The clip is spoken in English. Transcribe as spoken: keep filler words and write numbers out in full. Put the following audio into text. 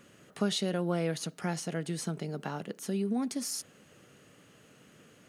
push it away or suppress it or do something about it. So you want to